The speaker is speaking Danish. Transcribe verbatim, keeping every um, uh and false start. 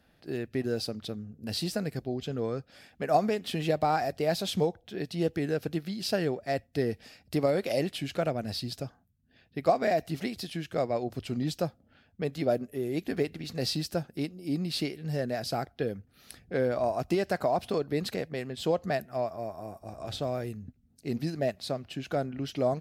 øh, billeder, som, som nazisterne kan bruge til noget. Men omvendt synes jeg bare, at det er så smukt, de her billeder, for det viser jo, at øh, det var jo ikke alle tyskere, der var nazister. Det kan godt være, at de fleste tyskere var opportunister, men de var øh, ikke nødvendigvis nazister inde, inde i sjælen, havde jeg nær sagt. Øh, og, og det, at der kan opstå et venskab mellem en sort mand og, og, og, og så en, en hvid mand, som tyskeren Lus Long